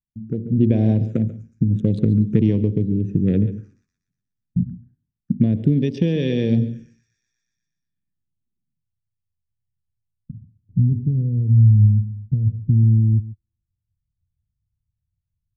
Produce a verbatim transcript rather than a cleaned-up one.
un po' diversa, non so se il periodo così si vede. Ma tu invece, invece mm, posti